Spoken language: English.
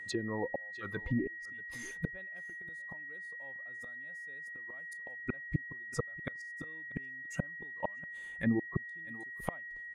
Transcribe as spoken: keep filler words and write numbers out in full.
General of the P A C. The Pan-Africanist Congress of Azania says the rights of black people in South Africa are still being trampled on and will continue to fight